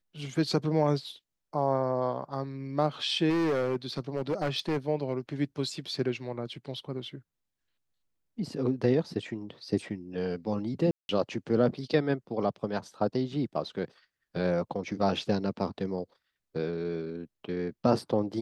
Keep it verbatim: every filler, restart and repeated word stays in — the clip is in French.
Je fais simplement un, s- un- un marché euh, de simplement de acheter et vendre le plus vite possible ces logements-là. Tu penses quoi dessus? Oui, c'est- euh, D'ailleurs, c'est une, c'est une euh, bonne idée. Genre, tu peux l'appliquer même pour la première stratégie parce que euh, quand tu vas acheter un appartement euh, de bas standing